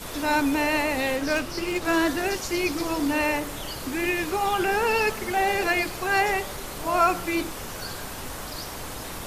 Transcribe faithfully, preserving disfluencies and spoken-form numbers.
Jamais le petit vin de Sigournay, buvons-le clair et frais, profite